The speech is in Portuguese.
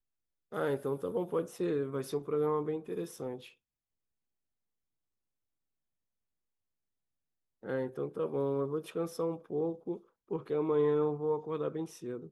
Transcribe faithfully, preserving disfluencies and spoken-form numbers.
Ah, então tá bom, pode ser. Vai ser um programa bem interessante. Ah, então tá bom. Eu vou descansar um pouco, porque amanhã eu vou acordar bem cedo.